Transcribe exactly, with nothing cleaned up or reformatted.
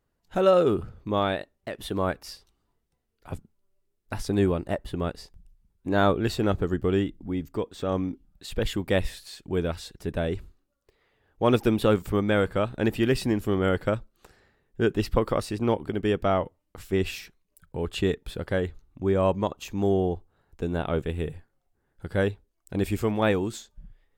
Hello, my Epsomites. I've, that's a new one, Epsomites. Now, listen up, everybody. We've got some special guests with us today. One of them's over from America, and if you're listening from America, look, this podcast is not going to be about fish or chips, okay? We are much more than that over here, okay? And if you're from Wales,